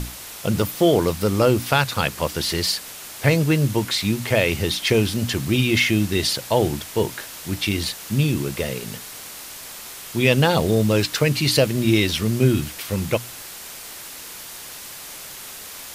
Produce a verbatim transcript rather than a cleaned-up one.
and the fall of the low-fat hypothesis, Penguin Books U K has chosen to reissue this old book, which is new again. We are now almost twenty-seven years removed from Doctor